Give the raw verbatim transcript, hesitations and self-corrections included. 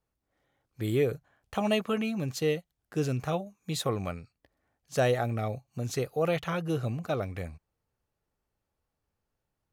बेयो थावनायफोरनि मोनसे गोजोनथाव मिसलमोन, जाय आंनाव मोनसे अरायथा गोहोम गालांदों।